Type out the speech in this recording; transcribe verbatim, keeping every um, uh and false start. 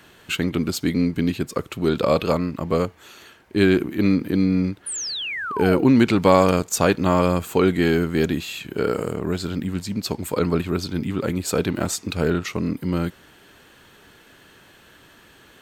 geschenkt und deswegen bin ich jetzt aktuell da dran, aber äh, in, in äh, unmittelbarer, zeitnaher Folge werde ich äh, Resident Evil sieben zocken, vor allem, weil ich Resident Evil eigentlich seit dem ersten Teil schon immer